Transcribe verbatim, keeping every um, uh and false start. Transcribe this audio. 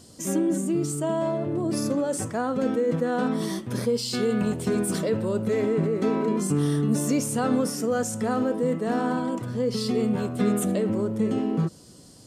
მზისა მოსვლას გავდე და დღეს შენით იწყებოდეს მზისა მოსვლას გავდე და დღეს შენით იწყებოდეს